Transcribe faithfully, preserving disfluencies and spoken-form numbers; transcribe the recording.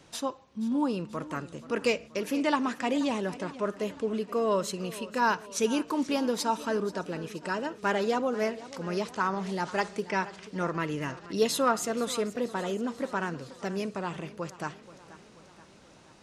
Muy importante, porque el fin de las mascarillas en los transportes públicos significa seguir cumpliendo esa hoja de ruta planificada para ya volver, como ya estábamos, en la práctica normalidad. Y eso hacerlo siempre para irnos preparando, también para las respuestas